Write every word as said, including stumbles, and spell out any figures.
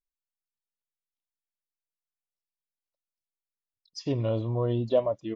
Sí, no es muy llamativo.